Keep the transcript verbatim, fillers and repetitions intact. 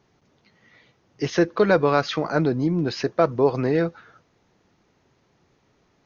Et cette collaboration anonyme ne s'est pas bornée